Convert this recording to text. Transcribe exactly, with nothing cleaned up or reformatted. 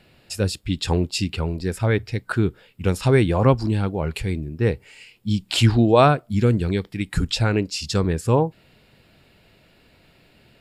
아시다시피 정치, 경제, 사회, 테크 이런 사회 여러 분야하고 얽혀 있는데 이 기후와 이런 영역들이 교차하는 지점에서